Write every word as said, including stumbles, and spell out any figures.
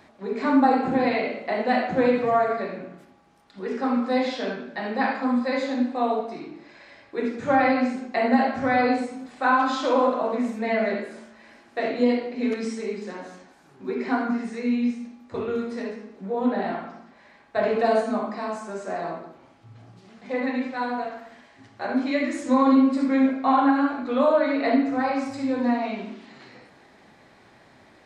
We come by prayer, and that prayer broken. With confession, and that confession faulty. With praise, and that praise far short of his merits, but yet he receives us. We come diseased, polluted, worn out, but he does not cast us out. Heavenly Father, I'm here this morning to bring honor, glory, and praise to your name.